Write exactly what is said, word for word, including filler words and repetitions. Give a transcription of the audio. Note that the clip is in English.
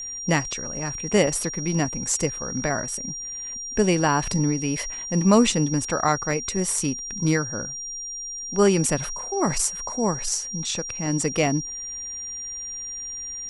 Naturally, after this, there could be nothing stiff or embarrassing. Billy laughed in relief and motioned Mister Arkwright to a seat near her. William said, "Of course, of course," and shook hands again.